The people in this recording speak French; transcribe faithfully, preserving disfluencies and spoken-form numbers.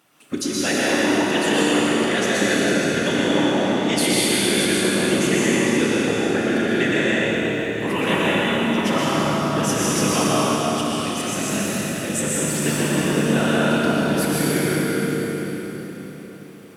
Faut-il pas faire un commentaire sur ce podcast et sur ce que ce soit pour les mères. Bonjour les mères. Bonjour. Merci pour ce repas. Je trouve que ça, ça, ça, ça, ça, ça, ça, ça, ça, ça,